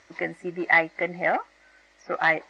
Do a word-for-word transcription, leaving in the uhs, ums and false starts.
You can see the icon here. So I